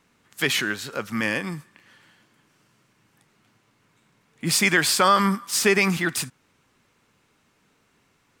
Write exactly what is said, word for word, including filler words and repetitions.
fishers of men. You see, there's some sitting here today